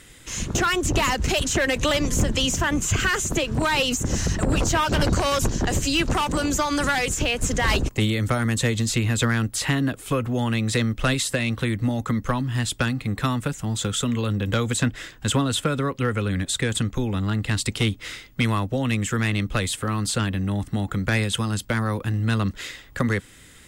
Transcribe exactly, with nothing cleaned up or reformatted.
trying to get a picture and a glimpse of these fantastic waves, which are going to cause a few problems on the roads here today. The Environment Agency has around ten flood warnings in place. They include Morecambe Prom, Hestbank and Carnforth, also Sunderland and Overton, as well as further up the River Lune at Skirton Pool and Lancaster Quay. Meanwhile, warnings remain in place for Arnside and North Morecambe Bay, as well as Barrow and Millom. Cumbria